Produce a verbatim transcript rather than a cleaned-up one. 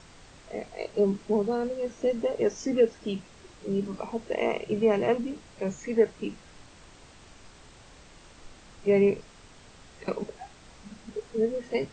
موضوع أنيميا السيل ده يصيب يطيب، يعني ببقى حاطة ايدي على قلبي يصيب يطيب، يعني بس